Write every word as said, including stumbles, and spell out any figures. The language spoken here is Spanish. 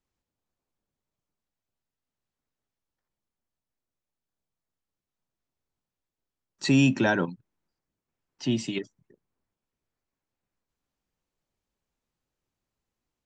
Sí, claro. Sí, sí.